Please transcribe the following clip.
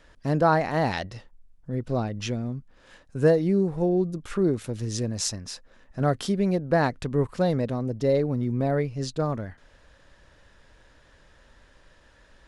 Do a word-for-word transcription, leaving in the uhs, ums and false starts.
"And I add," replied Joam, "that you hold the proof of his innocence, and are keeping it back to proclaim it on the day when you marry his daughter."